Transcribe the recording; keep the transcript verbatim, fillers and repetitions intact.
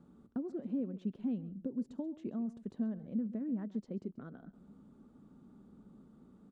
I was not here when she came, but was told she asked for Turner in a very agitated manner.